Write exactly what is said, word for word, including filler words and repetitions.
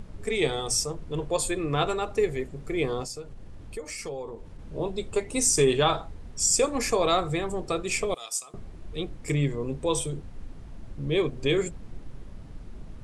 criança, eu não posso ver nada na T V com criança, que eu choro. Onde quer que seja. Se eu não chorar, vem a vontade de chorar, sabe? É incrível, eu não posso. Meu Deus.